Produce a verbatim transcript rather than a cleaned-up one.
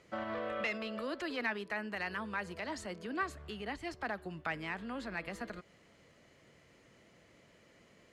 Benvingut, oient habitant de la nau màgica a les set llunes, i gràcies per acompanyar-nos en aquesta